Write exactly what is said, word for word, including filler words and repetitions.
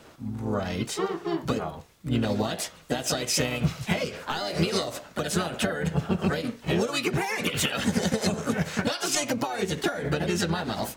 Right. But no. You know what? That's like saying, hey, I like meatloaf, but it's not a turd. Right? What are we comparing it to? Not to say Campari is a turd, but it is in my mouth.